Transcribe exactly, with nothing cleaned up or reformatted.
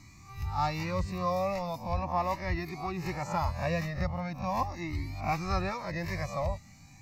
Aí o senhor, o doutor, falou que a gente pode se casar. Aí a gente aproveitou e, graças a Deus, a gente casou.